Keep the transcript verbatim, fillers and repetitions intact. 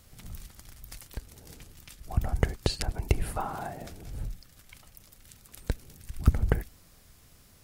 one hundred seventy-five, one hundred